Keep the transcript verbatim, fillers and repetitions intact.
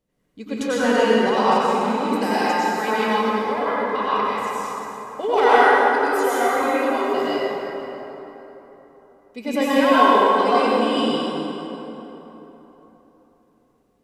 You could turn that into logs and use that to frame you on the floor of your pockets. Or you could start arguing holes in it. Because I know, like me,